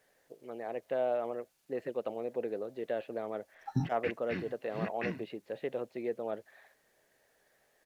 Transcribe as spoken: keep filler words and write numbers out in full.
মানে আরেকটা আমার প্লেসের কথা মনে পড়ে গেল, যেটা আসলে আমার ট্রাভেল করার, যেটাতে আমার অনেক বেশি ইচ্ছা, সেটা হচ্ছে গিয়ে তোমার